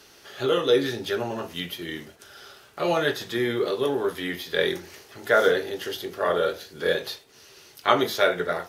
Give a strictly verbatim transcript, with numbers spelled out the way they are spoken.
Hello ladies and gentlemen of YouTube. I wanted to do a little review today. I've got an interesting product that I'm excited about